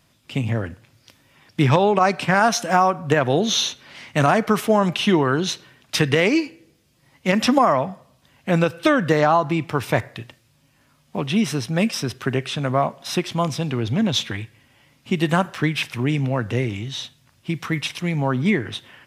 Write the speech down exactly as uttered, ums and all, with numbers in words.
King Herod. Behold, I cast out devils, and I perform cures today and tomorrow, and the third day I'll be perfected. Well, Jesus makes this prediction about six months into his ministry. He did not preach three more days. He preached three more years.